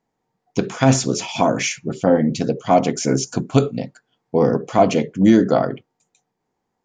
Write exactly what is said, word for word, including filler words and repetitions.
The press was harsh, referring to the projects as "Kaputnik" or "Project Rearguard".